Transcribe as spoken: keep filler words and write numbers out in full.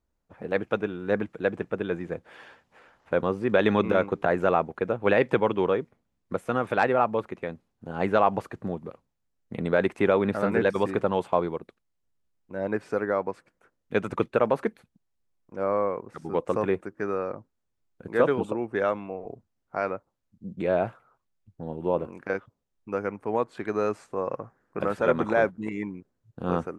لعبه بادل، لعبه لعبه البادل لذيذه يعني. فاهم قصدي؟ بقى لي مده امم. كنت عايز العب وكده، ولعبت برضو قريب. بس انا في العادي بلعب باسكت يعني. انا عايز العب باسكت مود بقى. يعني بقى لي كتير قوي نفسي انا انزل لعب باسكت نفسي انا واصحابي برضو. انا نفسي ارجع باسكت. انت كنت بتلعب باسكت؟ اه طب بس وبطلت ليه؟ اتصبت كده. جالي اتصبت مصاب؟ غضروف يا عم وحالة. ياه، الموضوع ده. مم، كان- ده كان في ماتش كده يا اسطى، كنا الف مش عارف سلامه يا اخويا. بنلعب مين. اه. بس